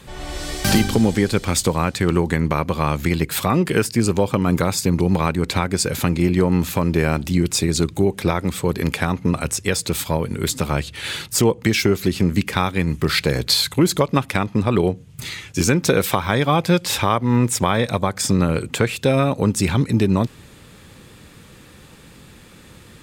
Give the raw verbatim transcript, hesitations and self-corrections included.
Die promovierte Pastoraltheologin Barbara Welig-Frank ist diese Woche mein Gast im Domradio Tagesevangelium von der Diözese Gurk-Klagenfurt in Kärnten als erste Frau in Österreich zur bischöflichen Vikarin bestellt. Grüß Gott nach Kärnten, hallo. Sie sind äh, verheiratet, haben zwei erwachsene Töchter und Sie haben in den